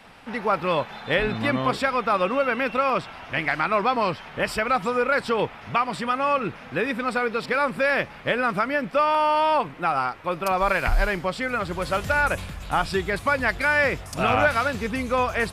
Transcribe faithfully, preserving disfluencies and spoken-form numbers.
veinticuatro. El Imanol. Tiempo se ha agotado. nueve metros. Venga, Imanol, vamos. Ese brazo de Rechu. Vamos, Imanol. Le dicen los árbitros que lance. El lanzamiento. Nada, contra la barrera. Era imposible, no se puede saltar. Así que España cae. Ah. Noruega veinticinco.